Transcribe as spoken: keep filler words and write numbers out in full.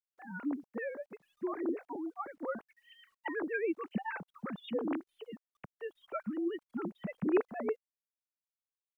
Questions. Is struggling with some technique.